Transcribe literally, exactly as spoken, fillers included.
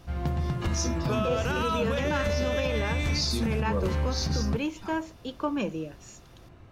Escribió además novelas, relatos costumbristas y comedias.